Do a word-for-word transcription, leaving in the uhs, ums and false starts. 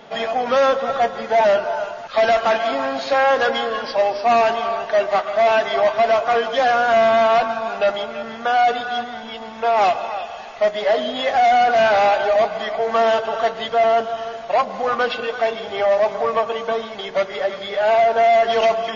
ربكما تكذبان خلق الإنسان من صلصال كالفخار وخلق الجان من مارج من نار فبأي آلاء ربكما تكذبان رب المشرقين ورب المغربين فبأي آلاء ربكما